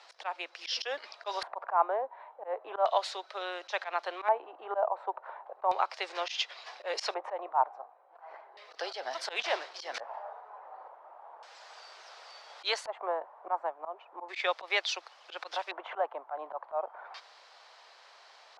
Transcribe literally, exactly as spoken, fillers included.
w trawie piszczy, kogo spotkamy, ile osób czeka na ten maj i ile osób tą aktywność sobie ceni bardzo. To idziemy. No co, idziemy? Idziemy. Jesteśmy na zewnątrz. Mówi się o powietrzu, że potrafi być lekiem, pani doktor.